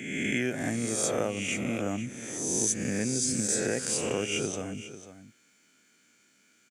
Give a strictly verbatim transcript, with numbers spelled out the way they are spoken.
eingefahrenen Ungarn wurden mindestens sechs Deutsche sein.